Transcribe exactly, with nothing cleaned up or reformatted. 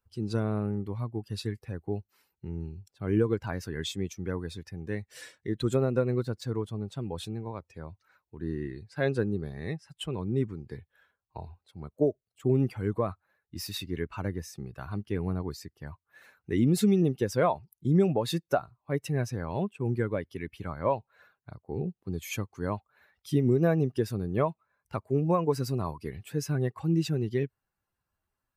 긴장도 하고 계실 테고 음, 전력을 다해서 열심히 준비하고 계실 텐데 이 도전한다는 것 자체로 저는 참 멋있는 것 같아요. 우리 사연자님의 사촌 언니분들 어, 정말 꼭 좋은 결과 있으시기를 바라겠습니다. 함께 응원하고 있을게요. 네, 임수민님께서요. 임용 멋있다. 화이팅 하세요. 좋은 결과 있기를 빌어요. 라고 보내주셨고요. 김은하님께서는요. 다 공부한 곳에서 나오길 최상의 컨디션이길